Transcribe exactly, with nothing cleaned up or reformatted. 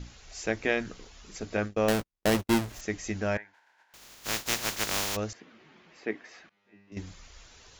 second September nineteen sixty-nine, hours, six minutes.